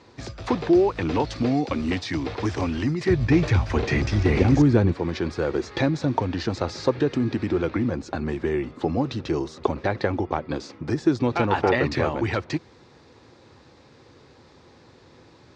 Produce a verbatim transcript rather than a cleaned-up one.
Football and lots more on YouTube with unlimited data for thirty days. Yango is an information service. Terms and conditions are subject to individual agreements and may vary. For more details, contact Yango Partners. This is not an offer of employment. We have taken